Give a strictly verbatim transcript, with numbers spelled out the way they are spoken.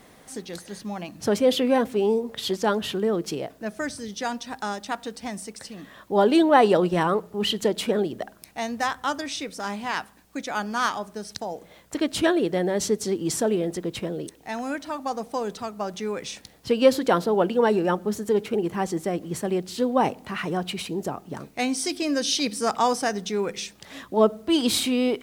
This morning. 首先是约翰福音十章十六节。The first is John uh, chapter ten, sixteen. 我另外有羊，不是这圈里的。And that other sheep I have, which are not of this fold. 这个圈里的呢，是指以色列人这个圈里。And when we talk about the fold, we talk about Jewish. 所以耶稣讲说，我另外有羊，不是这个圈里，他是在以色列之外，他还要去寻找羊。And seeking the sheep outside the Jewish. 我必须